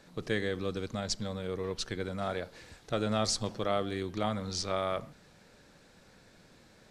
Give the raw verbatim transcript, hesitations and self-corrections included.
Od tega je bilo devetnajst milijonov evrov evropskega denarja. Ta denar smo porabili v glavnem za